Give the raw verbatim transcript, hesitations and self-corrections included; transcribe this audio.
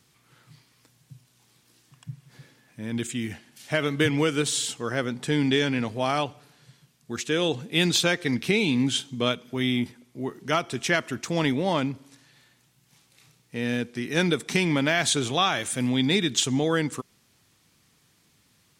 And if you haven't been with us or haven't tuned in in a while, we're still in Second Kings, but we got to chapter twenty-one at the end of King Manasseh's life, and we needed some more information.